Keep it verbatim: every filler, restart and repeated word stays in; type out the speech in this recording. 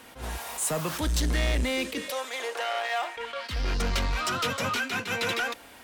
सब पुछदे ने किथों मिलदा आ